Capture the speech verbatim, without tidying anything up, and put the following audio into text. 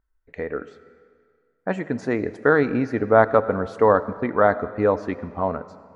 indicators. As you can see, it's very easy to back up and restore a complete rack of P L C components.